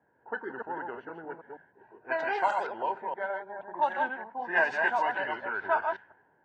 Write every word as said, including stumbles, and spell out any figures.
Quickly before we go, show me what. It's a chocolate loaf you got in there? See, I skipped right to dessert.